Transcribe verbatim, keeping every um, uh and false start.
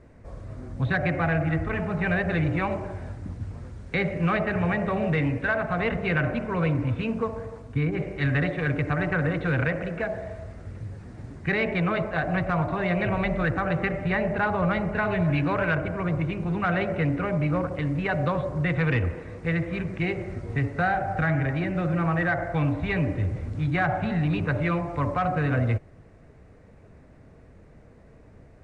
O sea que para el director en funciones de televisión es, no es el momento aún de entrar a saber si el artículo veinticinco, que es el derecho, el que establece el derecho de réplica, cree que no, está, no estamos todavía en el momento de establecer si ha entrado o no ha entrado en vigor el artículo veinticinco de una ley que entró en vigor el día dos de febrero. Es decir, que se está transgrediendo de una manera consciente y ya sin limitación por parte de la dirección.